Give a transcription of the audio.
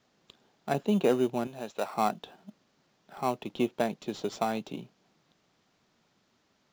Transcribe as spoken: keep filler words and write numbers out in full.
I think everyone has the heart how to give back to society.